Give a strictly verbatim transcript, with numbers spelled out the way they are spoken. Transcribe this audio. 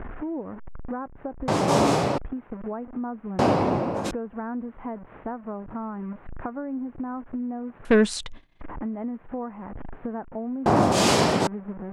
Four wraps up his head in a piece of white muslin, goes round his head several times, covering his mouth and nose first, and then his forehead, so that only his eyes are visible.